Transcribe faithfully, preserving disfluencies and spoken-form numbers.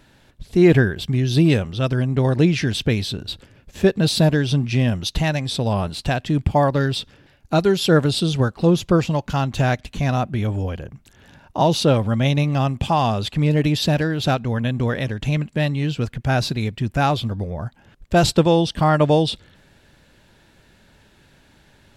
Theaters, museums, other indoor leisure spaces, fitness centers and gyms, tanning salons, tattoo parlors, other services where close personal contact cannot be avoided. Also, remaining on pause, community centers, outdoor and indoor entertainment venues with capacity of two thousand or more, festivals, carnivals,